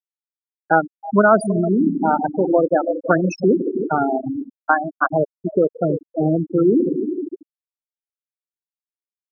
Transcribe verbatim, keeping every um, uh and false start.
Um, when I was young, uh, I thought a lot about friendship. Um, I, I had a particular friend, Andrew.